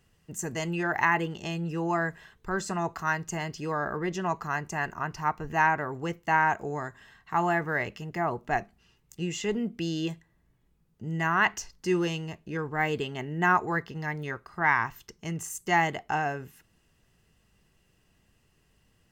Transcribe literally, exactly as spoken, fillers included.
And so then you're adding in your personal content, your original content on top of that or with that or however it can go. But you shouldn't be not doing your writing and not working on your craft instead of